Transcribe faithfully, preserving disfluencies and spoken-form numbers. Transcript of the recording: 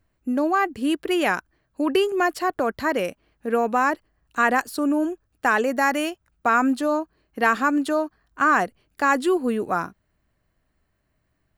ᱱᱚᱣᱟ ᱰᱷᱤᱯ ᱨᱮᱭᱟᱜ ᱦᱩᱰᱤᱧ ᱢᱟᱪᱷᱟ ᱴᱚᱴᱷᱟᱨᱮ ᱨᱚᱵᱟᱨ, ᱟᱨᱟᱜ ᱥᱩᱱᱩᱢ, ᱛᱟᱞᱮ ᱫᱟᱨᱮ, ᱯᱟᱢ ᱡᱚ, ᱨᱟᱦᱟᱢ ᱡᱚ ᱟᱨ ᱠᱟᱡᱩ ᱦᱩᱭᱩᱜᱼᱟ ᱾